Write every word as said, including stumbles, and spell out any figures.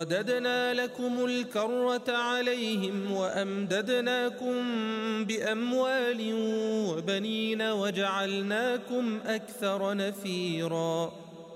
وَمَدَدْنَا لَكُمُ الْكَرَّةَ عَلَيْهِمْ وَأَمْدَدْنَاكُمْ بِأَمْوَالٍ وَبَنِينَ وَجَعَلْنَاكُمْ أَكْثَرَ نَفِيرًا